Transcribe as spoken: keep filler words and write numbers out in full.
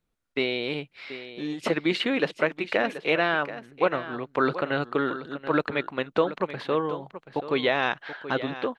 de el servicio y las prácticas eran, bueno, lo- por lo que, no- col- por lo que me comentó un profesor un poco ya adulto,